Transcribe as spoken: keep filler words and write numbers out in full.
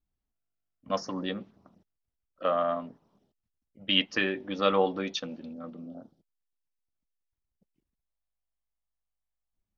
nasıl diyeyim, e, beat'i güzel olduğu için dinliyordum yani.